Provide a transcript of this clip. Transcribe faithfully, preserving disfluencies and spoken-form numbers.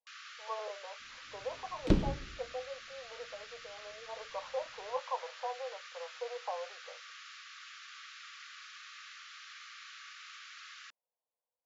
Bueno, teléfono mental tocando el timbre, parece que no me iba a recoger, seguimos conversando de nuestras series favoritas.